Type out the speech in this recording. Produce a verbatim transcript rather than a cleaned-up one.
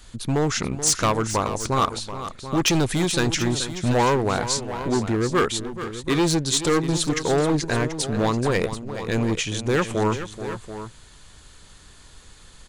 motion discovered by Laplace, which in a few centuries, more or less, will be reversed. It is a disturbance which always acts one way, and which is therefore